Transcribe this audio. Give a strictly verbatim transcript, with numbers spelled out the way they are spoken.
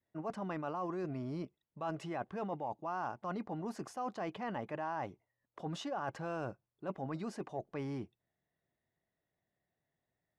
ว่าทำไมมาเล่าเรื่องนี้บางทีอาจเพื่อมาบอกว่าตอนนี้ผมรู้สึกเศร้าใจแค่ไหนก็ได้ผมชื่ออาเธอร์และผมอายุสิบหกปี